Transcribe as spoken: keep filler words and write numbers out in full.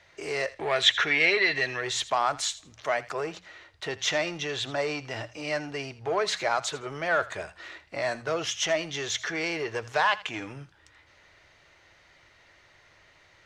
It was created in response, frankly, to changes made in the Boy Scouts of America. And those changes created a vacuum